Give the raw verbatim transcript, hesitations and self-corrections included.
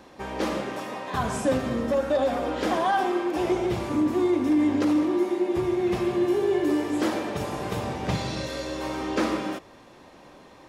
I sing the bell, help me please.